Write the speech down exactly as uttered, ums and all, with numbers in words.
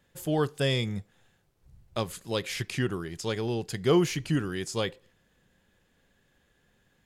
for thing of like charcuterie. It's like a little to-go charcuterie. It's like